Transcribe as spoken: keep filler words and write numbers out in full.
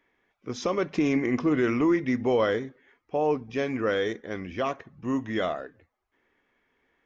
The summit team included Louis Dubois, Paul Gendre and Jacques Brugirard.